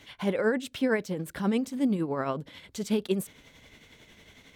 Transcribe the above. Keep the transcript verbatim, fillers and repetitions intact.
had urged Puritans coming to the New World to take in